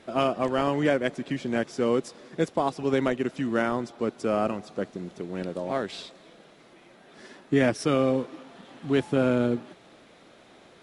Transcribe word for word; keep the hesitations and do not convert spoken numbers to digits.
uh, a round. We have execution next, so it's it's possible they might get a few rounds, but uh, I don't expect them to win at all. Harsh. Yeah, so with uh,